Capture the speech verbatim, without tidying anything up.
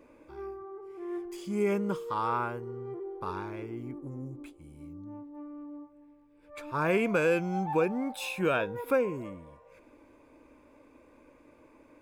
天寒白屋贫，柴门闻犬吠，